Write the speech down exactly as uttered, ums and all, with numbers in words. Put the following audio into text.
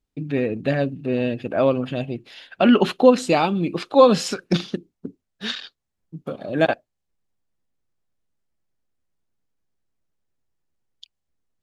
الذهب في الاول ومش عارف ايه. قال له اوف كورس يا عمي، اوف كورس. لا.